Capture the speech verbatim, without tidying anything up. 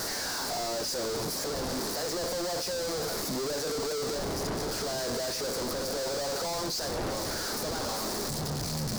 Uh, so, again, thanks a lot for watching. You guys have a great day. Stay subscribed. Dash from Costa Nova dot com. Signing off. Bye-bye.